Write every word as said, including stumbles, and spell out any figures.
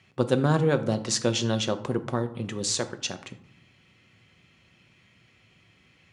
But the matter of that discussion I shall put apart into a separate chapter.